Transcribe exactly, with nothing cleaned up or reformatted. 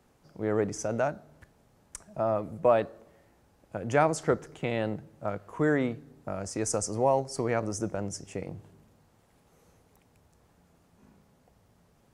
We already said that. Uh, but uh, JavaScript can uh, query uh, C S S as well, so we have this dependency chain.